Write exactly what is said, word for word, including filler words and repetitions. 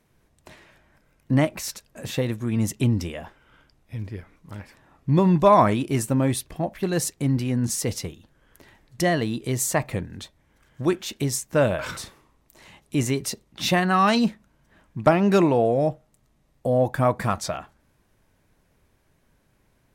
Next shade of green is India. India, right. Mumbai is the most populous Indian city. Delhi is second. Which is third? Is it Chennai, Bangalore, or Calcutta?